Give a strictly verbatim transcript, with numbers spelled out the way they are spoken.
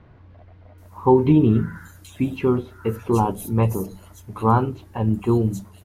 "Houdini" features sludge metals, grunge and doom.